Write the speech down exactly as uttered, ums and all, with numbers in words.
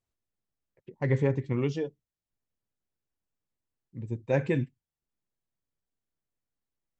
حاجة فيها تكنولوجيا. بتتاكل.